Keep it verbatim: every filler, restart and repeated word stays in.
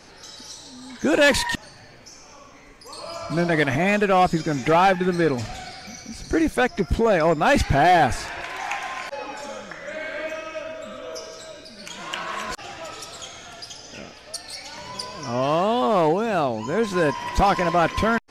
Good execution. And then they're going to hand it off. He's going to drive to the middle. It's a pretty effective play. Oh, nice pass. Oh, well, there's the talking about turn.